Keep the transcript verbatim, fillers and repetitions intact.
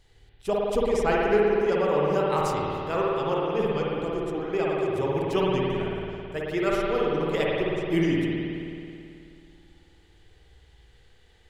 চকচকে সাইকেলের প্রতি আমার অনীহা আছে, কারণ আমার মনে হয় ওটাতে চললে আমাকে জবরজং দেখতে লাগে, তাই কেনার সময় ওগুলোকে একদম এড়িয়ে চলি।